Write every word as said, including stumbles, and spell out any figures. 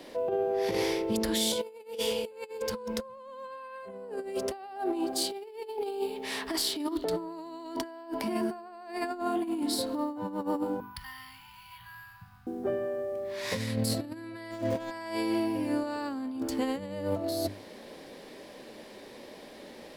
愛しい人と歩いた道に足音だけが寄り添っている。冷たい岩に手を